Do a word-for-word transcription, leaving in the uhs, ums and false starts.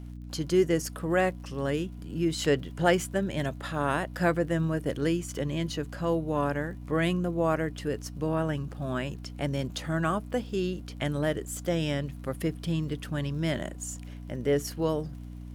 To do this correctly, you should place them in a pot, cover them with at least an inch of cold water, bring the water to its boiling point, and then turn off the heat and let it stand for fifteen to twenty minutes. And this will